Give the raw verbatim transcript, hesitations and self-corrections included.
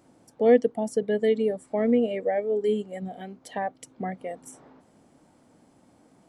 explored the possibility of forming a rival league in the untapped markets.